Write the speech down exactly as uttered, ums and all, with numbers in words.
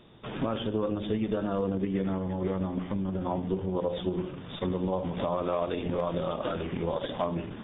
وأشهد أن سيدنا ونبينا ومولانا محمدا عبده ورسوله صلى الله تعالى عليه وعلى آله وأصحابه